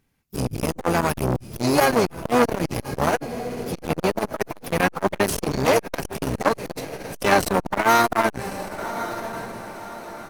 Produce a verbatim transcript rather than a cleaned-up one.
y viendo la valentía de Pedro y de Juan, y teniendo que eran hombres sin letras, sin dotes, se asombraban